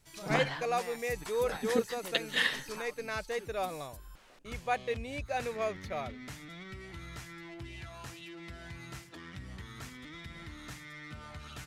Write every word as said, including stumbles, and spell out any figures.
Fight club में जोर जोर सँ संगीत सुनैत नाचैत रहलहुँ। ई बड्ड नीक अनुभव छल।